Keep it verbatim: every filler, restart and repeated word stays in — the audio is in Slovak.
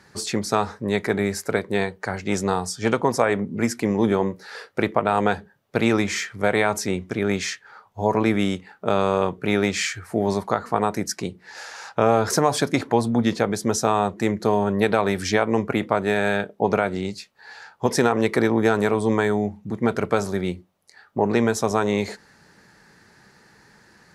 s čím sa niekedy stretne každý z nás. Že dokonca aj blízkym ľuďom pripadáme príliš veriaci, príliš horliví, príliš v úvozovkách fanatickí. Chcem vás všetkých povzbudiť, aby sme sa týmto nedali v žiadnom prípade odradiť. Hoci nám niekedy ľudia nerozumejú, buďme trpezliví. Modlíme sa za nich.